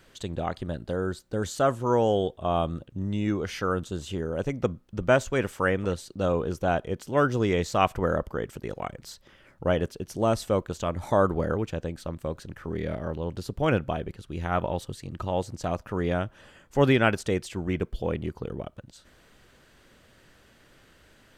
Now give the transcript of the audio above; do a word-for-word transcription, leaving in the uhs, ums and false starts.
interesting document. There's there's several um, new assurances here. I think the the best way to frame this, though, is that it's largely a software upgrade for the Alliance, right? It's it's less focused on hardware, which I think some folks in Korea are a little disappointed by, because we have also seen calls in South Korea for the United States to redeploy nuclear weapons.